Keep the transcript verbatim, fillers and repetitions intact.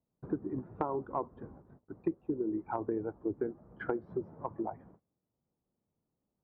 in found objects, particularly how they represent traces of life.